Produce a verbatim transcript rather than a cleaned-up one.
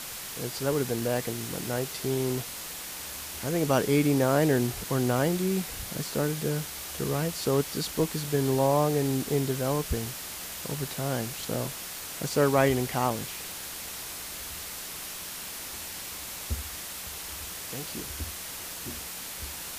And so that would have been back in what, nineteen, I think about eighty-nine or or ninety. I started to to write. So it, this book has been long and in developing over time. So I started writing in college. Thank you.